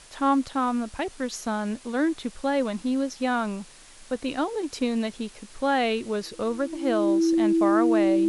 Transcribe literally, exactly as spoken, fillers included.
Tom Tom the Piper's son learned to play when he was young, but the only tune that he could play was Over the Hills and Far Away.